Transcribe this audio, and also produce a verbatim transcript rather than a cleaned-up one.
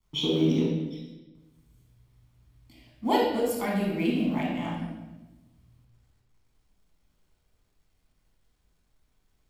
social media. What books are you reading right now?